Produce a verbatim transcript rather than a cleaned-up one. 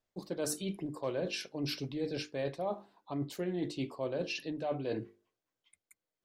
Er besuchte das Eton College und studierte später am Trinity College in Dublin.